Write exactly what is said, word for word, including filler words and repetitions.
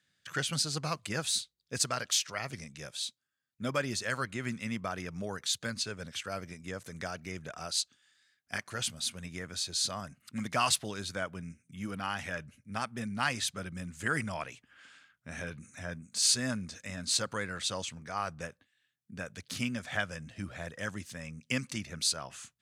Christmas is about gifts. It's about extravagant gifts. Nobody has ever given anybody a more expensive and extravagant gift than God gave to us at Christmas when he gave us his son. And the gospel is that when you and I had not been nice, but had been very naughty, had had sinned and separated ourselves from God, that that the King of heaven, who had everything, emptied himself